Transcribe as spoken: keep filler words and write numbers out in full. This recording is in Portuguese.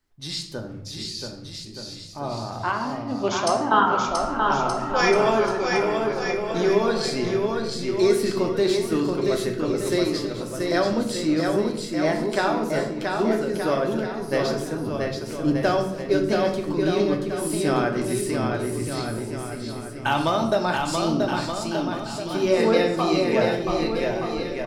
Distante, distante, distante. Ah, ah, eu vou chorar, ah, vou chorar. Ah, ah, e hoje, e hoje, e hoje, e hoje, esse contexto que eu passei para vocês é o motivo, é, o motivo, é a causa, é a causa do episódio desta semana. Desta semana. Então, eu tenho aqui comigo, aqui com senhoras e senhoras e senhores, Amanda Martins, que é minha amiga.